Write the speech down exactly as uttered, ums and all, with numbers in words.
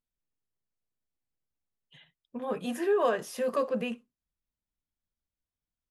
もういずれは収穫で